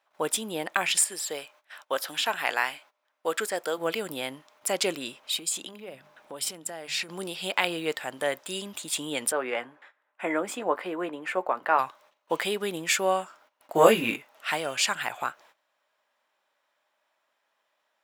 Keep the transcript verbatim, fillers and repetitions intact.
我今年二十四岁，我从上海来，我住在德国六年，在这里学习音乐。我现在是慕尼黑爱乐乐团的低音提琴演奏员，很荣幸我可以为您说广告。我可以为您说国语还有上海话。